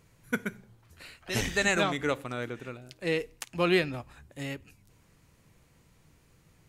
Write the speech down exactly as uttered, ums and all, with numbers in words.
Tenés que tener no. un micrófono del otro lado. Eh, volviendo. Eh,